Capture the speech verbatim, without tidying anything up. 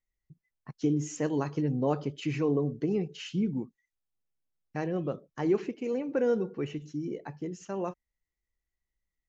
aquele celular, aquele Nokia tijolão bem antigo. Caramba, aí eu fiquei lembrando, poxa, que aquele celular